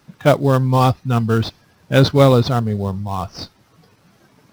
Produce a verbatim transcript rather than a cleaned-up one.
cutworm moth numbers as well as armyworm moths.